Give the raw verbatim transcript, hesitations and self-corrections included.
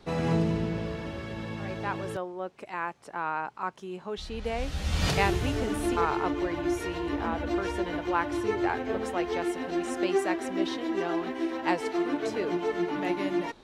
All right, that was a look at uh, Aki Hoshide. And we can see uh, up where you see uh, the person in the black suit, that looks like Jessica Lee's SpaceX mission known as Crew two. Megan